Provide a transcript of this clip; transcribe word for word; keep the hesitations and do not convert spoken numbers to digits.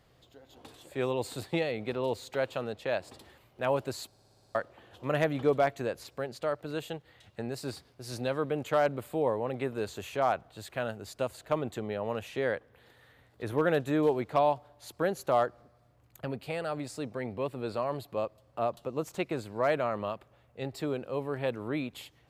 Stretch on the chest. Feel a little, yeah, you get a little stretch on the chest. Now with the start, I'm going to have you go back to that sprint start position, and this is this has never been tried before. I want to give this a shot. Just kind of the stuff's coming to me. I want to share it. Is we're going to do what we call sprint start, and we can obviously bring both of his arms up, up, but let's take his right arm up into an overhead reach,